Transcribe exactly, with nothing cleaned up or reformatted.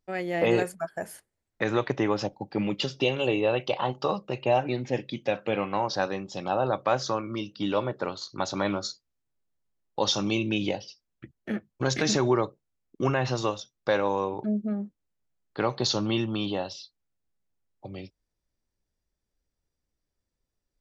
allá en Eh, las bajas. es lo que te digo, o sea, como que muchos tienen la idea de que, ay, todo te queda bien cerquita, pero no, o sea, de Ensenada a La Paz son mil kilómetros, más o menos, o son mil millas. No estoy seguro, una de esas dos, pero Ujú. creo que son mil millas o mil.